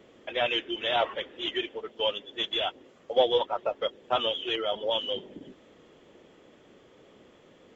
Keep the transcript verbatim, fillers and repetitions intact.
and then they do they affect the really for the door into the idea. About work as a person, no swear I'm one of